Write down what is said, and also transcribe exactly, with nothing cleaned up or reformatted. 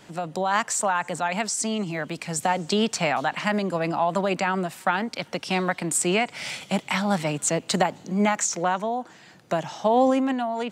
The black slack, as I have seen here, because that detail, that hemming going all the way down the front, if the camera can see it, it elevates it to that next level. But holy manoli,